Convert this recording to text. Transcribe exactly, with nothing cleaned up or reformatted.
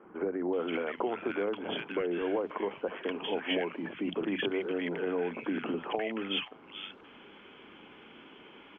very well uh, considered by a wide cross-section of Maltese people, people in, in old people's homes.